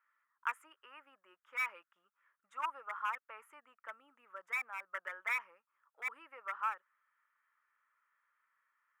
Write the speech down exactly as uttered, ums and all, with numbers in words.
ਅਸੀਂ ਇਹ ਵੀ ਦੇਖਿਆ ਹੈ ਕਿ ਜੋ ਵਿਵਹਾਰ ਪੈਸੇ ਦੀ ਕਮੀ ਦੀ ਵਜ੍ਹਾ ਨਾਲ ਬਦਲਦਾ ਹੈ ਉਹੀ ਵਿਵਹਾਰ